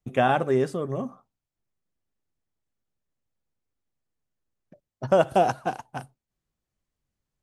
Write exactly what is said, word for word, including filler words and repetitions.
Card y eso, ¿no?